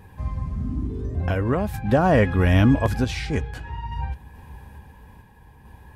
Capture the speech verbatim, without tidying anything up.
A rough diagram of the ship.